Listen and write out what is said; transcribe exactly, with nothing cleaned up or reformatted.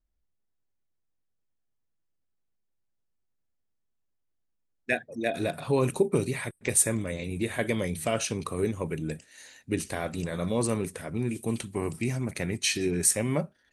لا لا لا، هو الكوبرا دي حاجة سامة، يعني دي حاجة ما ينفعش نقارنها بال بالتعابين. أنا معظم التعابين اللي كنت بربيها ما كانتش سامة.